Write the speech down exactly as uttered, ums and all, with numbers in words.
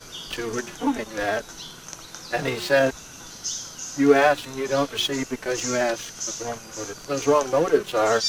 to doing that. And he said, you ask and you don't receive because you ask with wrong motives. Those wrong motives are